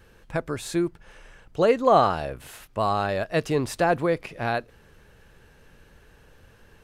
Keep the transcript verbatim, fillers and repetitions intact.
Pepper Soup, played live by uh, Etienne Stadwick at